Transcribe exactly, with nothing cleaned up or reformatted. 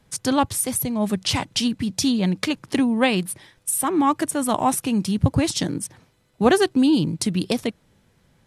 still obsessing over ChatGPT and click-through rates, some marketers are asking deeper questions. What does it mean to be ethical